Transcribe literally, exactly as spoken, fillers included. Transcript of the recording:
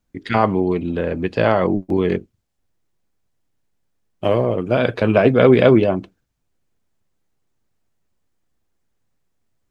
الكعب والبتاع و... اه لا كان لعيب قوي قوي يعني.